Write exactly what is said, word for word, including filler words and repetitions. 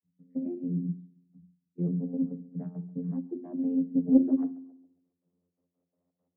Sim, eu vou mostrar aqui rapidamente, muito rápido.